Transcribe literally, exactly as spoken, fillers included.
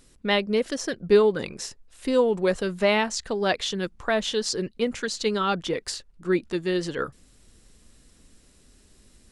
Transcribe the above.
Magnificent buildings, filled with a vast collection of precious and interesting objects, greet the visitor.